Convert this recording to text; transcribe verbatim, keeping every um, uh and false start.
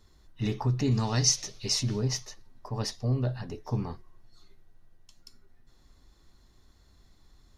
Les côtés nord-est et sud-ouest correspondent à des communs.